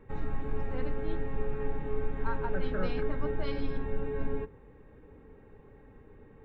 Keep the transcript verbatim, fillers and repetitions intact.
que a, a tendência é você ir